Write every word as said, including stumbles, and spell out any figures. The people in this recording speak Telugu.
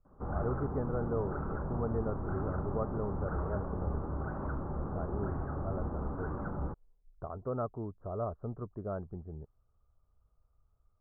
ఆరోగ్య కేంద్రాల్లో ఎక్కువ మంది నర్సులు అందుబాటులో ఉంటారని అనుకున్నాను, కానీ అలా జరగలేదు. దాంతో నాకు చాలా అసంతృప్తిగా అనిపించింది.